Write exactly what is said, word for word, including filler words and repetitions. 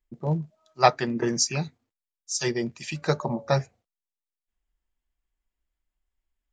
La tendencia se identifica como tal.